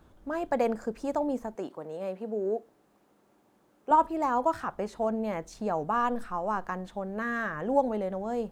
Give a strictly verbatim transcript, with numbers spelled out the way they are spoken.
ไม่ประเด็นคือพี่ต้องมีสติกว่านี้ไงพี่บุ๊กรอบที่แล้วก็ขับไปชนเนี่ยเฉี่ยวบ้านเขาอ่ะกันชนหน้าล่วงไปเลยนะเว้ย